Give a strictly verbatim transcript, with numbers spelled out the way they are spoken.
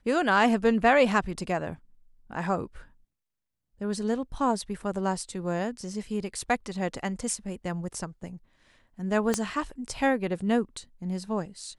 You and I have been very happy together, I hope." There was a little pause before the last two words, as if he had expected her to anticipate them with something, and there was a half-interrogative note in his voice.